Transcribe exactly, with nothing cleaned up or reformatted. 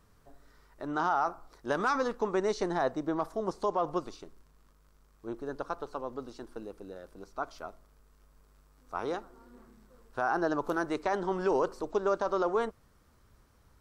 النهار لما اعمل الكومبينيشن هذه بمفهوم السوبر بوزيشن، ويمكن انتوا اخذتوا السوبر بوزيشن في ال في ال في الاستراكشر صحيح؟ فانا لما يكون عندي كانهم لودز وكل لود هذول وين